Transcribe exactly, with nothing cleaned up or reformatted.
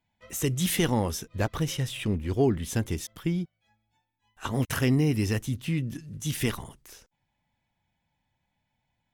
Cette différence d'appréciation du rôle du Saint-Esprit a entraîné des attitudes différentes.